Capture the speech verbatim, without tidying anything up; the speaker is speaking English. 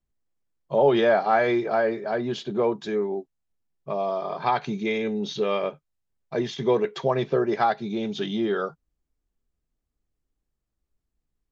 Oh yeah, I I I used to go to uh hockey games. Uh I used to go to twenty, thirty hockey games a year.